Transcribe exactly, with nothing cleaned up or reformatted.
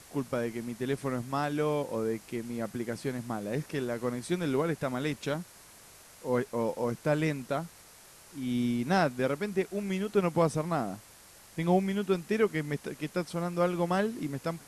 culpa de que mi teléfono es malo o de que mi aplicación es mala. Es que la conexión del lugar está mal hecha o, o, o está lenta y nada, de repente un minuto no puedo hacer nada. Tengo un minuto entero que, me está, que está sonando algo mal y me están